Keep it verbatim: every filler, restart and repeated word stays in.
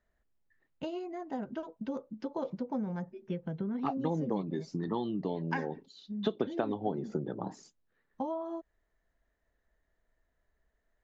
えー、なんだろう、ど、ど、どこ、どこの町っていうか、どのあ、辺にロン住んでるんですか？ドンですね。ロンドンあ、のちょっとうん、北の方に住んでます。おー